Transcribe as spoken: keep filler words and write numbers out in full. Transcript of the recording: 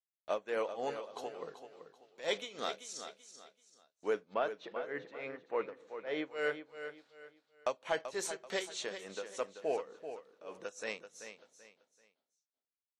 of their own accord, begging us with much urging for the favor of participation in the support of the saints.